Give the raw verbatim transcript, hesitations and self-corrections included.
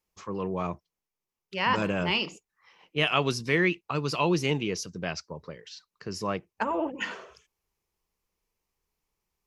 for a little while. Yeah, but, uh, nice. Yeah, I was very, I was always envious of the basketball players because, like, oh,